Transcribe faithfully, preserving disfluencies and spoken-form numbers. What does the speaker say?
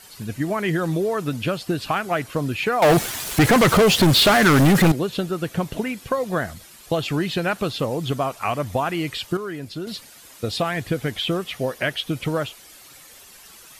If you want to hear more than just this highlight from the show, become a Coast Insider and you can listen to the complete program, plus recent episodes about out-of-body experiences, the scientific search for extraterrestrial